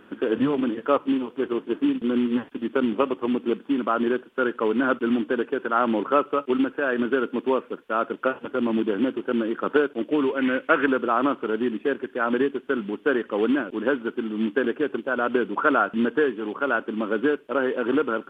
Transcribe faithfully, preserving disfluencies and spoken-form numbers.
اليوم انعكاس مئة وثلاثة وثلاثين من الناس اللي تم ضبطهم متلبسين بعمليات السرقه والنهب للممتلكات العامه والخاصه، والمساعي ما زالت متواصله. ساعات القائمه تم مداهمات وتم ايقافات، ونقولوا ان اغلب العناصر هذه اللي شاركت في عمليات السلب والسرقه والنهب والهزه الممتلكات نتاع العباد وخلعت المتاجر وخلعت المغازات راهي اغلبها